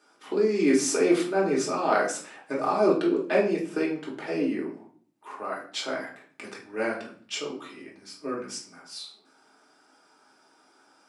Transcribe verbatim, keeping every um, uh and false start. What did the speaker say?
"Please save Nanny's eyes, and I'll do anything to pay you," cried Jack, getting red and choky in his earnestness.